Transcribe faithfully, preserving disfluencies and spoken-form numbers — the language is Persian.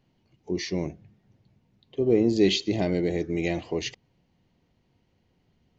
اوشون: تو به این زشتی همه بهت میگن خوش